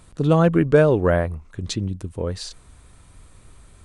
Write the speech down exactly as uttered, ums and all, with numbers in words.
"The library bell rang," continued the voice.